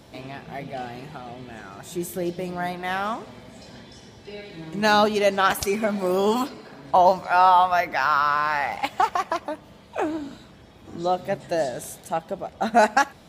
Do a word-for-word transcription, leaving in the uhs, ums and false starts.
are going home now. She's sleeping right now. No, you did not see her move. Oh, oh my God. Look at this. Talk about...